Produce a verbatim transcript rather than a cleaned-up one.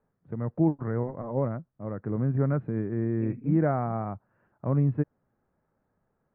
se me ocurre ahora, ahora que lo mencionas, eh, eh, ir a, a un incendio